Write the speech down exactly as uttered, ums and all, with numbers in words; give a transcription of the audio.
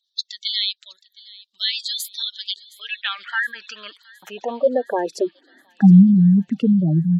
ഒരു town hall മീറ്റിംഗിൽ ദീപം കൊണ്ട കാഴ്ച കണ്ണു നാണിപ്പിക്കുന്നതായിരുന്നു.